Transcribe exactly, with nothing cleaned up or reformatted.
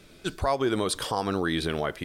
This is probably the most common reason why